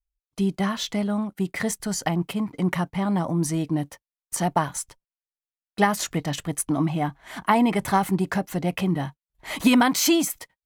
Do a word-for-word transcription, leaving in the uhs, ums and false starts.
Die Darstellung, wie Christus ein Kind in Kapernaum segnet, zerbarst. Glassplitter spritzten umher. Einige trafen die Köpfe der Kinder. »Jemand schießt!«